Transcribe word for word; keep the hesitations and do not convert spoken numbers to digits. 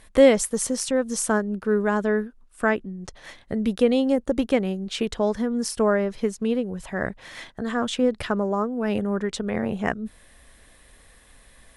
this the sister of the sun grew rather frightened, and beginning at the beginning, she told him the story of his meeting with her, and how she had come a long way in order to marry him.